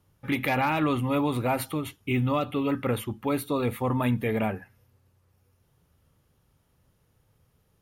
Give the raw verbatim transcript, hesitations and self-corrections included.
Se aplicará a los nuevos gastos y no a todo el presupuesto de forma integral.